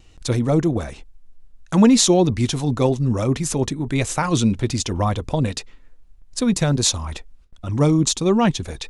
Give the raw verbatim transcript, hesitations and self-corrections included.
So he rode away. And when he saw the beautiful golden road, he thought it would be a thousand pities to ride upon it. So he turned aside, and rode to the right of it.